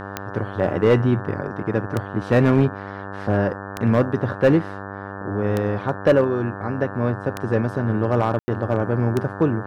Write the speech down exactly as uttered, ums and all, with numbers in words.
بتروح لاعدادي، بعد كده بتروح لثانوي، فالمواد بتختلف. وحتى لو عندك مواد ثابته زي مثلا اللغه العربيه اللغه العربيه موجوده في كله،